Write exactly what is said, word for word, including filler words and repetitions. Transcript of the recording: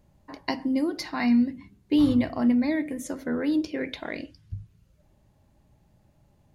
at no time been on American sovereign territory.